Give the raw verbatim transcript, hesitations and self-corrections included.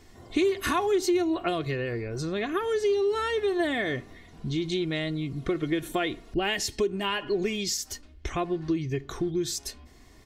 He, how is he alive? Okay, there he goes. Like, how is he alive in there? G G, man. You put up a good fight. Last but not least, probably the coolest